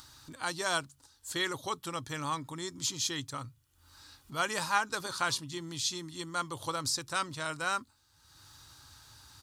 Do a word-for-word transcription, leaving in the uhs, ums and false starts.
اگر فعل خودتون رو پنهان کنید میشین شیطان. ولی هر دفعه خشمگین میشی میگی من به خودم ستم کردم،